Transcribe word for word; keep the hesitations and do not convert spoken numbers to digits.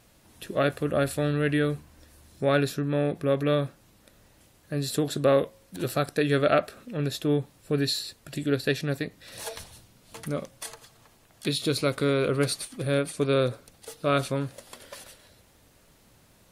to iPod, iPhone radio, wireless remote, blah blah, and just talks about the fact that you have an app on the store for this particular station. I think no, it's just like a, a rest uh, for the, the iPhone.